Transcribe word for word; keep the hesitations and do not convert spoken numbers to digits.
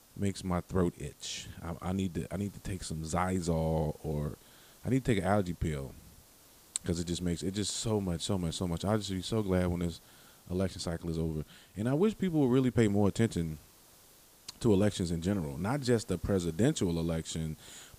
makes my throat itch. I, I need to I need to take some Zysol, or I need to take an allergy pill, because it just makes it just so much, so much, so much. I'll just be so glad when this election cycle is over. And I wish people would really pay more attention to elections in general, not just the presidential election,